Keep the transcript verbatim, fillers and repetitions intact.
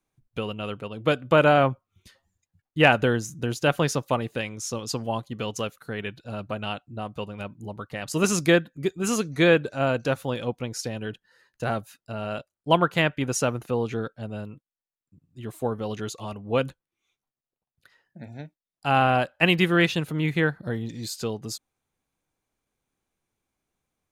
build another building. But but uh, yeah, there's there's definitely some funny things, some some wonky builds I've created uh, by not not building that lumber camp. So this is good. This is a good, uh, definitely opening standard to have uh, lumber camp be the seventh villager, and then your four villagers on wood. Mm-hmm. Uh, any deviation from you here? Or are you, you still this?